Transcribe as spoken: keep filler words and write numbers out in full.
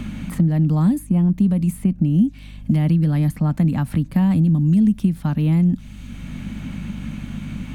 sembilan belas yang tiba di Sydney dari wilayah selatan di Afrika ini memiliki varian